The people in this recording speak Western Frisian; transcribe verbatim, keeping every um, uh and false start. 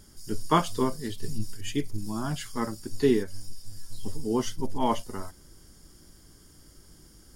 De pastor is der yn prinsipe moarns foar in petear of oars op ôfspraak.